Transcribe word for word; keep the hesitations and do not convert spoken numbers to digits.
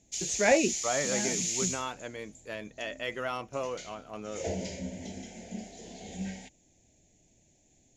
That's right. Right? Yeah. Like it would not, I mean, and Edgar Allan Poe on, on the